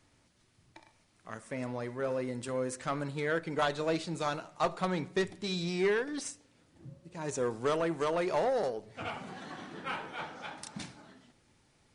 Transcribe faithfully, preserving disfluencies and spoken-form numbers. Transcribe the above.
Our family really enjoys coming here. Congratulations on upcoming fifty years. You guys are really, really old.